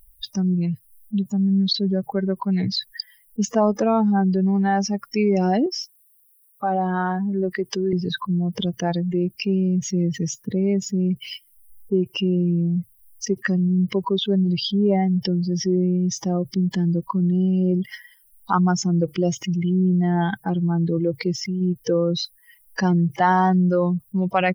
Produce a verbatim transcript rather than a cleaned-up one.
Pues también, yo también no estoy de acuerdo con eso. He estado trabajando en unas actividades para lo que tú dices, como tratar de que se desestrese, de que se calme un poco su energía. Entonces he estado pintando con él, amasando plastilina, armando bloquecitos, cantando, como para